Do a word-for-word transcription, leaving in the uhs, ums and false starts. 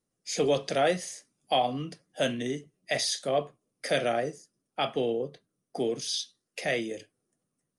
llywodraeth, ond, hynny, esgob, cyrraedd, a bod, gwrs, ceir.